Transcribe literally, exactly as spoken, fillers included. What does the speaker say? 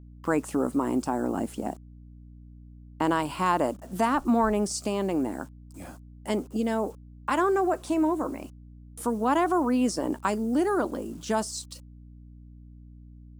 breakthrough of my entire life yet. And I had it that morning standing there. Yeah. And, you know, I don't know what came over me. For whatever reason, I literally just